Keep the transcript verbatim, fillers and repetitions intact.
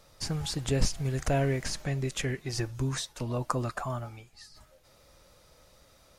Some suggest military expenditure is a boost to local economies.